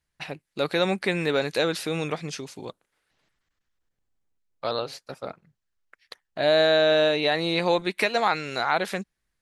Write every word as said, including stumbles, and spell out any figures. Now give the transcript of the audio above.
حلو، لو كده ممكن نبقى نتقابل في يوم ونروح نشوفه بقى. خلاص اتفقنا. آه يعني هو بيتكلم عن، عارف انت